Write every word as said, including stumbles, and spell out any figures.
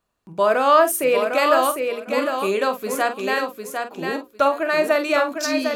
बरो सेल केलो म्हूण हेड ऑफिसांतल्यान खूब तोखणाय जाली आमची.